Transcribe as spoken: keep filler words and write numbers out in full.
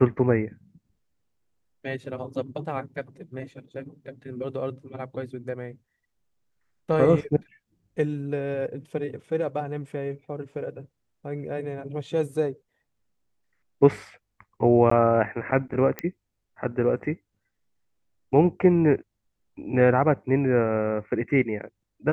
تلتمية. ماشي، لو هنظبطها على الكابتن ماشي، انا شايف الكابتن برضه ارض الملعب كويس قدامي. خلاص طيب ماشي. ال- الفريق الفرقة بقى هنعمل فيها ايه؟ حوار الفرقة ده هن- يعني هنمشيها ازاي؟ بص، هو احنا لحد دلوقتي لحد دلوقتي ممكن نلعبها اتنين، آه، فرقتين يعني. ده